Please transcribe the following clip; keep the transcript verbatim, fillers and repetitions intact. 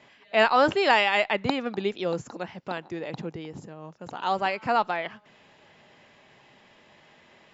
And honestly like I I didn't even believe it was gonna happen until the actual day itself cause I was like kind of like